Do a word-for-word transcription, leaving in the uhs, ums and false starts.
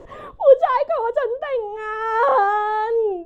ผู้ชายขอฉันแต่งงาน